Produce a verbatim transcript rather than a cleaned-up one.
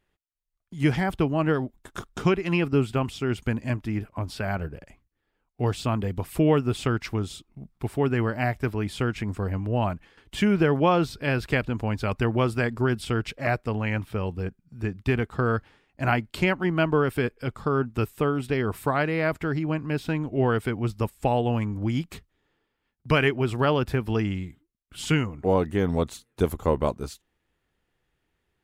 you have to wonder, c- could any of those dumpsters been emptied on Saturday or Sunday before the search was, before they were actively searching for him? One. Two, there was, as Captain points out, there was that grid search at the landfill that, that did occur. And I can't remember if it occurred the Thursday or Friday after he went missing or if it was the following week, but it was relatively soon. Well, again, what's difficult about this